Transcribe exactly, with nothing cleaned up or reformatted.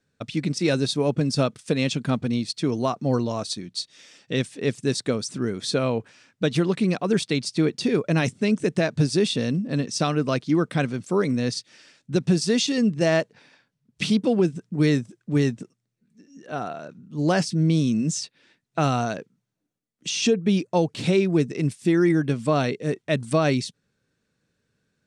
You can see how this opens up financial companies to a lot more lawsuits if if this goes through. So, but you're looking at other states do it too. And I think that that position, and it sounded like you were kind of inferring this, the position that people with with with uh, less means uh, should be okay with inferior device, uh, advice